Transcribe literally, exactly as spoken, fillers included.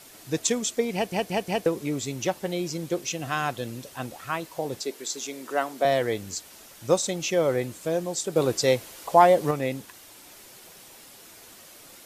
The two-speed head-head-head-head built using Japanese induction-hardened and high-quality precision ground bearings, thus ensuring thermal stability, quiet running